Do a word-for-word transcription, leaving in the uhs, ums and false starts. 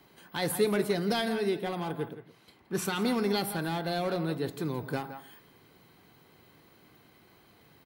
ആ S I പഠിച്ച് എന്താണ് നിങ്ങൾ ജയിക്കാനുള്ള മാർക്ക് കിട്ടും. ഇത് സമയമുണ്ടെങ്കിൽ ആ സനാഡയോടെ ഒന്ന് ജസ്റ്റ് നോക്കുക.